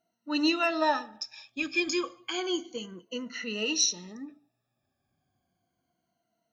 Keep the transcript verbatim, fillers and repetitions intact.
When you are loved, you can do anything in creation.